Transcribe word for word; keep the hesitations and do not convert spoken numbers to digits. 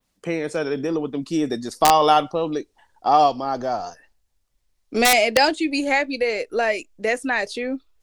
parents out there dealing with them kids that just fall out in public. Oh my God. Man, don't you be happy that like that's not you?